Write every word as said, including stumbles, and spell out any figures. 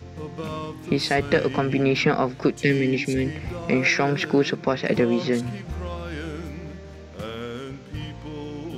He cited a combination of good time management and strong school support as the reason.